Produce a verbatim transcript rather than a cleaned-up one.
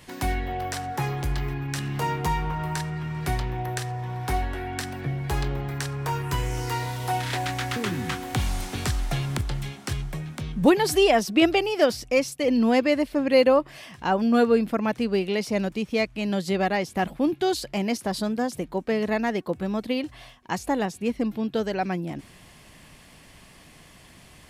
Buenos días, bienvenidos este nueve de febrero a un nuevo informativo Iglesia Noticia que nos llevará a estar juntos en estas ondas de COPE Granada, de COPE Motril, hasta las diez en punto de la mañana.